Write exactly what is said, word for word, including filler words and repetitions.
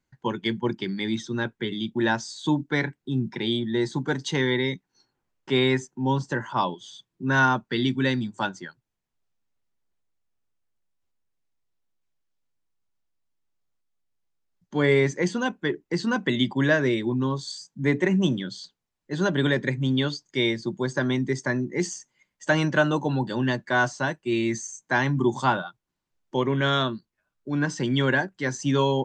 ¿Por qué? Porque me he visto una película súper increíble, súper chévere, que es Monster House, una película de mi infancia. Pues es una, pe- es una película de unos, de tres niños. Es una película de tres niños que supuestamente están, es, están entrando como que a una casa que está embrujada por una, una señora que ha sido